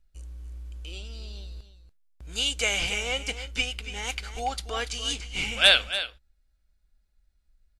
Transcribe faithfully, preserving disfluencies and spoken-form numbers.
Need a hand, Big Mac, old buddy? Well, well.